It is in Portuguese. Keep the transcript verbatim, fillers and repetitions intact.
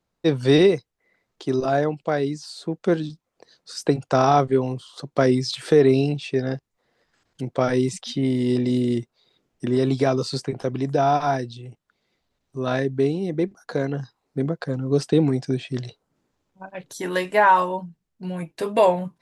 você vê que lá é um país super sustentável, um país diferente, né? Um país que ele, ele é ligado à sustentabilidade. Lá é bem, é bem bacana, bem bacana. Eu gostei muito do Chile. Ah, que legal, muito bom.